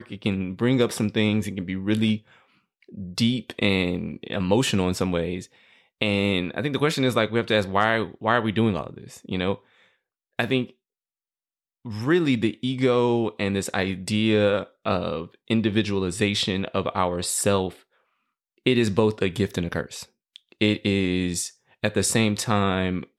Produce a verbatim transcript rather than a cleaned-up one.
It can bring up some things. It can be really deep and emotional in some ways. And I think the question is, like, we have to ask, why, why are we doing all of this? You know, I think really the ego and this idea of individualization of ourself, it is both a gift and a curse. It is at the same time